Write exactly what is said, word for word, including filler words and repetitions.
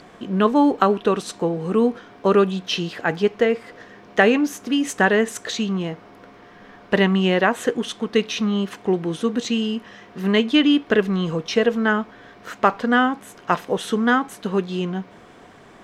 novou autorskou hru o rodičích a dětech Tajemství staré skříně. Premiéra se uskuteční v klubu Zubří v neděli prvního června v patnáct a v osmnáct hodin.